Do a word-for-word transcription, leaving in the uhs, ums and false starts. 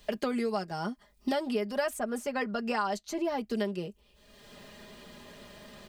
ತೊಳೆಯುವಾಗ ನಂಗೆ ಎದುರ ಸಮಸ್ಯೆಗಳ ಬಗ್ಗೆ ಆಶ್ಚರ್ಯ ಆಯ್ತು ನಂಗೆ.